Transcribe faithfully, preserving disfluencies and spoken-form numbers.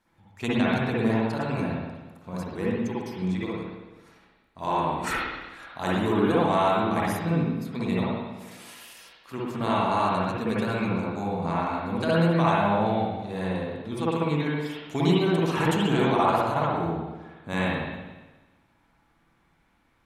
괜히 남편 때문에 짜증나요. 가만히 왼쪽 중지거든. 아, 아 이거를요? 아, 이거 많이 쓰는 소리네요. 그렇구나. 아, 남편 때문에 짜증난다고. 아, 너무 짜증내지 마요. 예, 눈썹 정리를 본인은 좀 가르쳐줘요. 알아서 하라고. 예.